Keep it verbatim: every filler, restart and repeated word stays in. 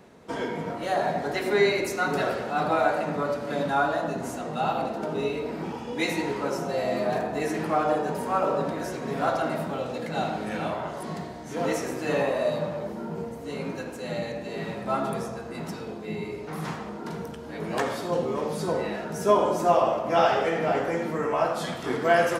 Yeah, but if we, it's not like I can go to play in Ireland in some bar and it will be busy because the, there's a crowd that follow the music, they not only follow the club, you know. So yeah. This is the thing that uh, the boundaries that need to be. We hope so, we hope so. Yeah. So, so, Guy, and Guy, thank you very much. Congrats.